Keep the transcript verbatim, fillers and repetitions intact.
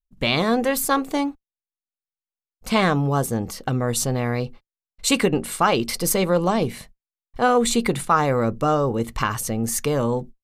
band or something? Tam wasn't a mercenary. She couldn't fight to save her life. Oh, she could fire a bow with passing skill,